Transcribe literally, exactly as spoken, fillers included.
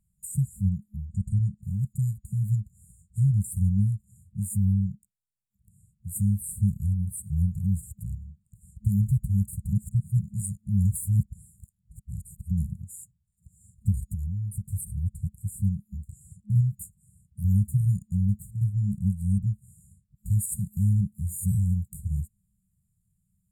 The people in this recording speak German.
Verstanden, total aufgehoben, halbe Flamme, soll sich für einen Freund richten. Der Unterteil Vertriebsverkehr ist meistens stationäres. Doch dann wird das Fahrzeug gefunden und weitere Ermittlungen ergeben, dass sie ihn sein kann.